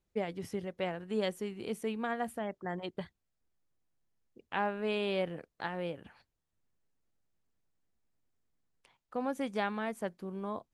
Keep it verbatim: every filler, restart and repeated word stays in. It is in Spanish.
Vea, yo soy re perdida, soy, soy mala hasta de planeta. A ver, a ver, ¿cómo se llama el Saturno